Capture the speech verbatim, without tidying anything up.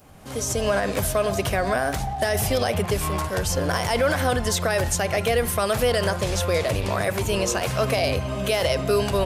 This thing when I'm in front of the camera, that I feel like a different person. I, I don't know how to describe it. It's like I get in front of it and nothing is weird anymore. Everything is like, okay, get it, boom, boom.